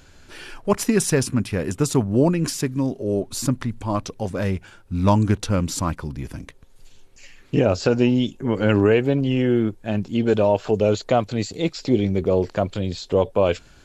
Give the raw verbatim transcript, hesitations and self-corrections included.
What's the assessment here? Is this a warning signal or simply part of a longer-term cycle, do you think? Yeah, so the uh, revenue and EBITDA for those companies, excluding the gold companies, dropped by